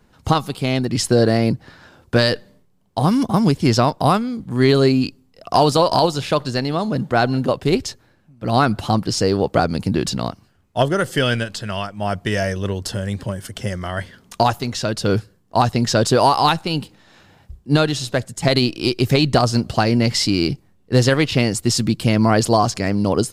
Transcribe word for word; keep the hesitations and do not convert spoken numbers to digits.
Pumped for Cam that he's thirteen. But I'm I'm with you. I'm, I'm really I was I was as shocked as anyone when Bradman got picked, but I'm pumped to see what Bradman can do tonight. I've got a feeling that tonight might be a little turning point for Cam Murray. I think so too. I think so too. I, I think, no disrespect to Teddy, if he doesn't play next year, there's every chance this would be Cam Murray's last game, not as